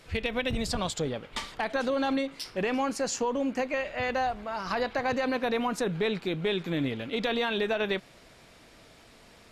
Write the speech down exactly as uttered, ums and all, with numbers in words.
ফেটে ফেটে জিনিসটা নষ্ট হয়ে যাবে। একটা ধরুন আপনি রেমন্ডসের শোরুম থেকে এটা হাজার টাকা দিয়ে আপনি একটা রেমন্ডসের বেল্ট বেল্ট কিনে নিয়ে এলেন, ইটালিয়ান লেদারের